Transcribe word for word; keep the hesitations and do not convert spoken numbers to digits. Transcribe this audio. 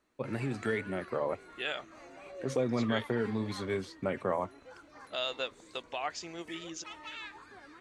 Well, no, he was great in Nightcrawler. Yeah. It's like one of my favorite movies of his, Nightcrawler. Uh, the the boxing movie he's